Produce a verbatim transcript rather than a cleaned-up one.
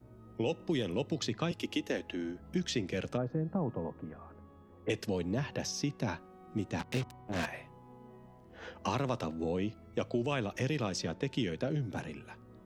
Loppujen lopuksi kaikki kiteytyy yksinkertaiseen tautologiaan. Et voi nähdä sitä, mitä et näe. Arvata voi ja kuvailla erilaisia tekijöitä ympärillä.